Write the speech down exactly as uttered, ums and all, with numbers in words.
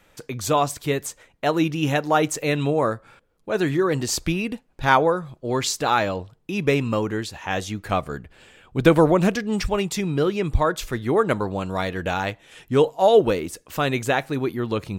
exhaust kits, L E D headlights, and more. Whether you're into speed, power, or style, eBay Motors has you covered. With over one hundred twenty-two million parts for your number one ride or die, you'll always find exactly what you're looking